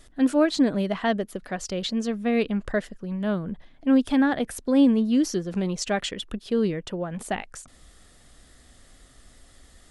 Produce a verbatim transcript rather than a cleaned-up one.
Unfortunately, the habits of crustaceans are very imperfectly known, and we cannot explain the uses of many structures peculiar to one sex.